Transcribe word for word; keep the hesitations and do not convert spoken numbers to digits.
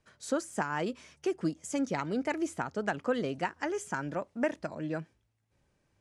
Sossai, che qui sentiamo intervistato dal collega Alessandro Bertoglio.